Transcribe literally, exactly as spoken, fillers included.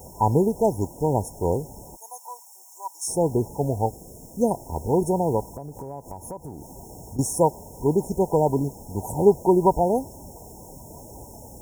আমেৰিকা যুক্তৰাষ্ট্ৰৰ কেনেকৈ তৃতীয় বিশ্বৰ দেশসমূহক ইয়াৰ আৱৰ্জনা ৰপ্তানি কৰাৰ পাছতো বিশ্বক প্ৰদূষিত কৰা বুলি দোষাৰোপ কৰিব পাৰে?